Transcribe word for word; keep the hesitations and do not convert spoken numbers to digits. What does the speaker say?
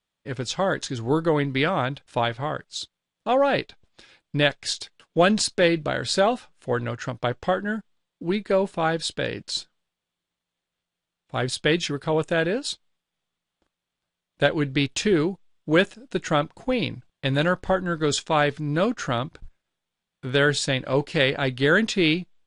if it's hearts, because we're going beyond five hearts. All right, next. One spade by herself, four no trump by partner. We go five spades. Five spades, you recall what that is? That would be two with the trump queen. And then our partner goes five no trump. They're saying, okay, I guarantee